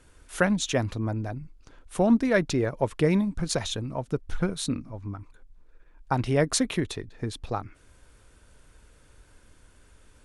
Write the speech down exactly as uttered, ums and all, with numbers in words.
French gentlemen, then, formed the idea of gaining possession of the person of Monk, and he executed his plan.